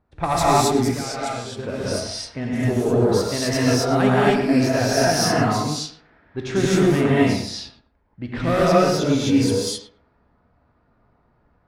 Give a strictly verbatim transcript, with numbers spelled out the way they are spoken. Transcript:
possible to us and for us. And as unlikely as that sounds, the truth remains. Because of Jesus,